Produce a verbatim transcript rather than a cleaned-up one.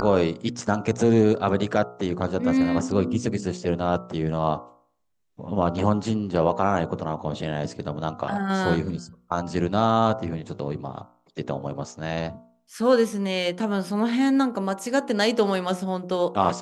ごい一致団結アメリカっていう感じだったんですけど、なんかすごいギスギスしてるなっていうのは、まあ日本人じゃわからないことなのかもしれないですけども、なんかそういうふうにああ、感じるなっていうふうにちょっと今、言ってて思いますね。そうですね。多分その辺なんか間違ってないと思います、本当。あ、